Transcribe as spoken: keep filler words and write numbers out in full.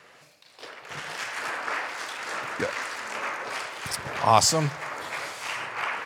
Yeah. Awesome.